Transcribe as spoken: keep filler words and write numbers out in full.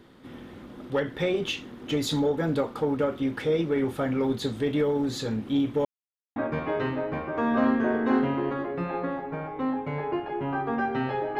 webpage, jason morgan dot co dot U K, where you'll find loads of videos and ebooks.